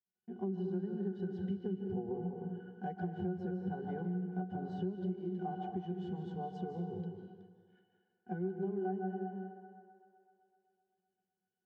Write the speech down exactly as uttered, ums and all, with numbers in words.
On the Zolin-Philipson speaker poll, I conferred the pallium upon thirty-eight archbishops from throughout the world. I would now like